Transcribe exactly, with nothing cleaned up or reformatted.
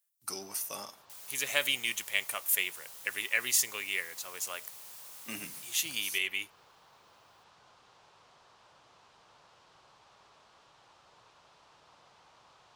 go with that. He's a heavy New Japan Cup favorite. Every every single year, it's always like, mm-hmm. Ishii, baby.